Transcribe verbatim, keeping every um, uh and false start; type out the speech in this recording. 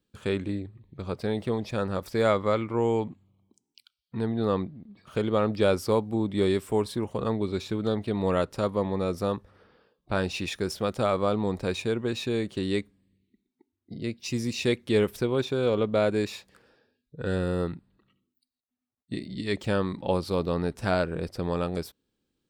خیلی به خاطر اینکه اون چند هفته اول رو نمیدونم خیلی برام جذاب بود یا یه فورسی رو خودم گذاشته بودم که مرتب و منظم پنج شیش قسمت اول منتشر بشه که یک یک چیزی شکل گرفته باشه، حالا بعدش یکم آزادانه تر احتمالاً قسمت